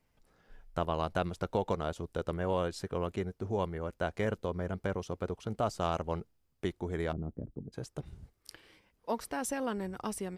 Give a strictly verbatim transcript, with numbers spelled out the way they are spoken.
tavallaan tämmöistä kokonaisuutta, jota me ollaan kiinnitetty huomioon, että tämä kertoo meidän perusopetuksen tasa-arvon pikkuhiljaa nakertumisesta. Onko tämä sellainen asia,